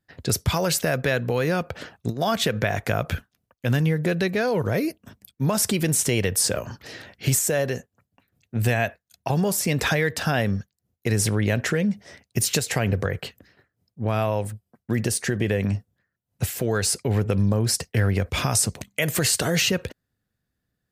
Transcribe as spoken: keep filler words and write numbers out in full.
Just polish that bad boy up, launch it back up, and then you're good to go, right? Musk even stated so. He said that almost the entire time it is re-entering, it's just trying to brake while redistributing the force over the most area possible. And for Starship,